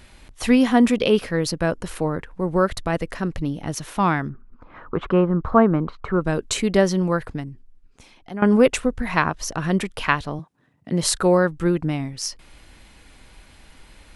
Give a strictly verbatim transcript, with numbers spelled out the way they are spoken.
three hundred acres about the fort were worked by the company as a farm, which gave employment to about two dozen workmen, and on which were perhaps a hundred cattle and a score of brood mares.